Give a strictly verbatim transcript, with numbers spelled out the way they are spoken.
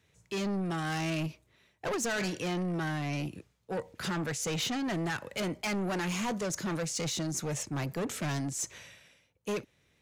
in my, that was already in my conversation, and that, and, and when I had those conversations with my good friends, it